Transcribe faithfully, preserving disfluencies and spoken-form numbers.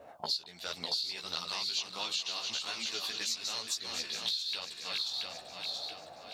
Außerdem werden aus mehreren arabischen Golfstaaten Angriffe des Irans gemeldet.